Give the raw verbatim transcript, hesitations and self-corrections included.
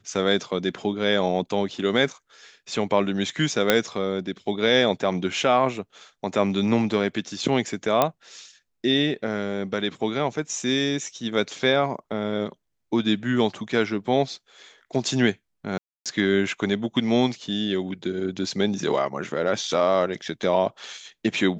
ça va être des progrès en temps au kilomètre. Si on parle de muscu, ça va être euh, des progrès en termes de charge, en termes de nombre de répétitions, et cetera. Et euh, bah, les progrès, en fait, c'est ce qui va te faire, euh, au début, en tout cas, je pense, continuer. Euh, parce que je connais beaucoup de monde qui, au bout de deux semaines, disait, ouais, moi, je vais à la salle, et cetera. Et puis, au,